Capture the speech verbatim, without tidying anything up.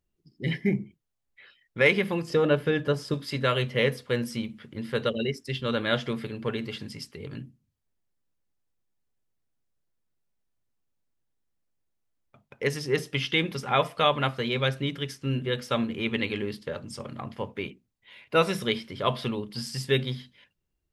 Welche Funktion erfüllt das Subsidiaritätsprinzip in föderalistischen oder mehrstufigen politischen Systemen? Es ist, es bestimmt, dass Aufgaben auf der jeweils niedrigsten wirksamen Ebene gelöst werden sollen. Antwort B. Das ist richtig, absolut. Das ist wirklich